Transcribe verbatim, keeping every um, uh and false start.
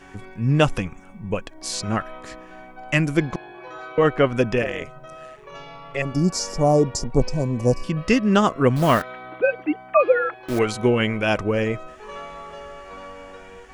nothing but snark, and the work of the day. And each tried to pretend that he did not remark that the other was going that way.